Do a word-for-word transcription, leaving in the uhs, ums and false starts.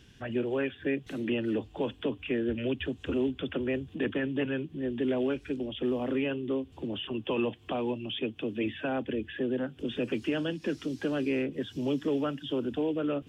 mayor U E F, también los costos que de muchos productos también dependen de la U E F, como son los arriendos, como son todos los pagos, ¿no es cierto?, de ISAPRE, etcétera. Entonces, efectivamente, esto es un tema que es muy preocupante, sobre todo para, la,